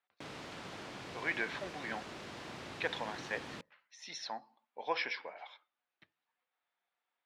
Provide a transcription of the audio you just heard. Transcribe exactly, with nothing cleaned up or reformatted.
Rue de Fontbouillon, quatre-vingt-sept, six cents Rochechouart